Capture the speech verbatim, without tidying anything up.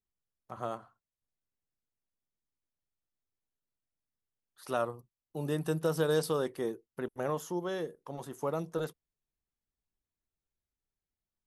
Ajá, claro. Un día intenta hacer eso de que primero sube como si fueran tres